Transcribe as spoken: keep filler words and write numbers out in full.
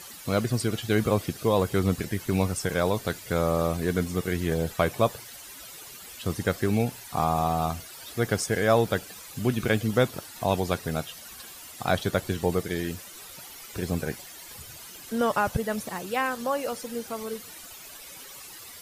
No ja by som si určite vybral fitko, ale keď sme pri tých filmoch a seriáloch, tak uh, jeden z dobrých je Fight Club, čo sa týka filmu. A čo sa týka seriálu, tak buď Breaking Bad, alebo Zaklinač. A ešte taktiež bol dobrý Prison Break. No a pridám sa aj ja, môj osobný favorit